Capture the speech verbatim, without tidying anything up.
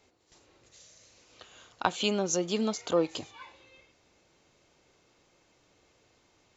афина зайди в настройки